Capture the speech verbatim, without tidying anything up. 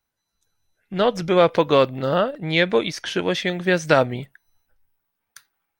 "Noc była pogodna, niebo iskrzyło się gwiazdami."